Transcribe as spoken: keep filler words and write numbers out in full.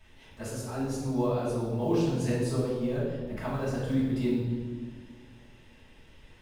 Das ist alles nur also Motion Sensor hier. Dann kann man das natürlich mit den